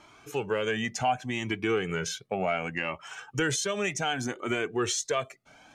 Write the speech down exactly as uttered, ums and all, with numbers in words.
Brother, you talked me into doing this a while ago. There's so many times that, that we're stuck